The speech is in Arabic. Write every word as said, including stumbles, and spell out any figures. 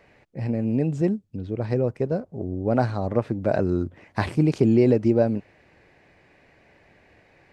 احنا ننزل نزولة حلوة كده، وانا هعرفك بقى ال... هحكي لك الليلة دي بقى من